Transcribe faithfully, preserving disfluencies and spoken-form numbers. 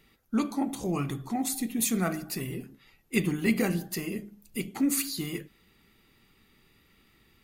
Le contrôle de constitutionnalité et de légalité est confié